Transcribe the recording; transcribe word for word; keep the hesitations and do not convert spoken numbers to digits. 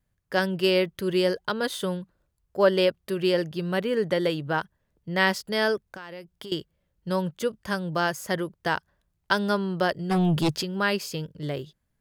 ꯀꯪꯒꯦꯔ ꯇꯨꯔꯦꯜ ꯑꯃꯁꯨꯡ ꯀꯣꯂꯦꯕ ꯇꯨꯔꯦꯜꯒꯤ ꯃꯔꯤꯜꯗ ꯂꯩꯕ ꯅꯦꯁꯅꯦꯜ ꯀꯥꯔꯛꯀꯤ ꯅꯣꯡꯆꯨꯞ ꯊꯪꯕ ꯁꯔꯨꯛꯇ ꯑꯉꯝꯕ ꯅꯨꯡꯒꯤ ꯆꯤꯡꯃꯥꯏꯁꯤꯡ ꯂꯩ꯫